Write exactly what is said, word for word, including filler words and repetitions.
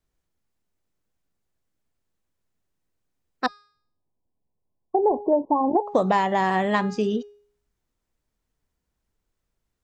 À, cái mục tiêu xa nhất của bà là làm gì?